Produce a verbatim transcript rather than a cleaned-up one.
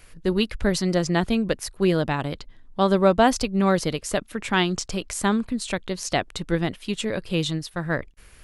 the weak person does nothing but squeal about it, while the robust ignores it except for trying to take some constructive step to prevent future occasions for hurt.